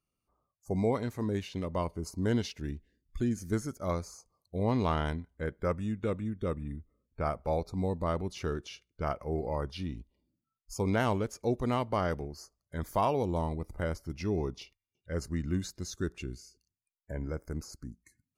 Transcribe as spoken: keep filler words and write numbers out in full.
For more information about this ministry, please visit us online at w w w dot baltimore bible church dot org. So now let's open our Bibles and follow along with Pastor George as we loose the scriptures and let them speak.